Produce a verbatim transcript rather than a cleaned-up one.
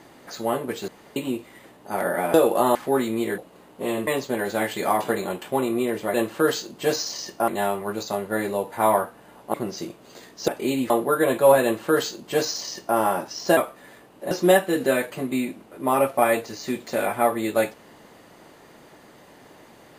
X one, which is eighty or uh, so um, forty meter, and the transmitter is actually operating on twenty meters right. Then first, just uh, now we're just on very low power frequency. So eighty. Uh, we're going to go ahead and first just uh, set up. This method uh, can be modified to suit uh, however you'd like.